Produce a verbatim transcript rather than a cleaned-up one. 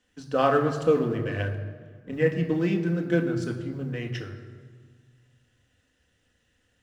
His daughter was totally bad, and yet he believed in the goodness of human nature.